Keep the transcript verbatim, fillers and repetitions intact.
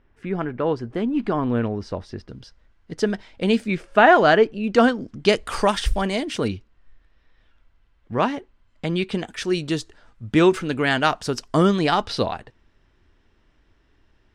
a few hundred dollars, and then you go and learn all the soft systems. It's a, and if you fail at it, you don't get crushed financially, right? And you can actually just build from the ground up, so it's only upside.